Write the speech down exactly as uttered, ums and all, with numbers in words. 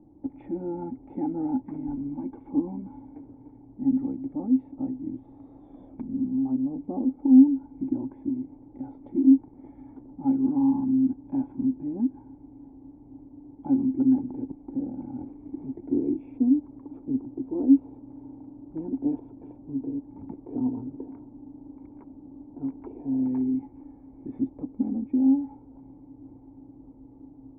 Camera and microphone, Android device. I use my mobile phone, Galaxy S two. I run Fmpeg. I've implemented uh, integration into device and Fmpeg command. Okay, this is Top Manager.